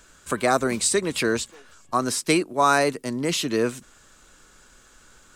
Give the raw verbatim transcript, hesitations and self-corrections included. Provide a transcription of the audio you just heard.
for gathering signatures on the statewide initiative